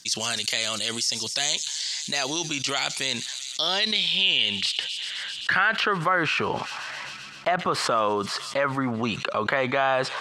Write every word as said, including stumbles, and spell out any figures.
one hundred K on every single thing. Now, we'll be dropping unhinged, controversial episodes every week, okay, guys?